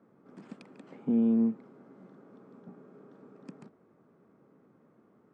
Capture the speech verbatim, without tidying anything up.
ping